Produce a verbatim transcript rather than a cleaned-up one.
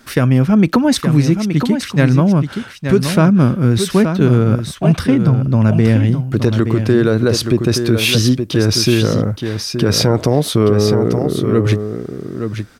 fermé aux femmes. Mais comment est-ce que vous expliquez que finalement peu de femmes euh, souhaitent euh, entrer dans, dans la B R I? Peut-être le côté, la, l'aspect test physique qui est assez, euh, qui est assez intense. Euh, l'objectif.